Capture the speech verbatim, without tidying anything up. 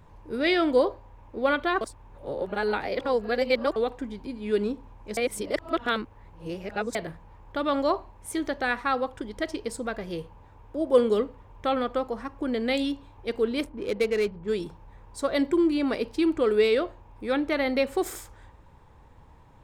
weyo ngo wonata o balla e taw barege do waktuji ɗiɗi yoni e siɗe ham he he kabu seda toba ngo siltata ha waktuji tati e subaka he ɓuɓol ngol tolnoto ko hakkunde nayi e ko lesɗi e degré ji joyi so en tungima e cimtol weeyo yontere nde fof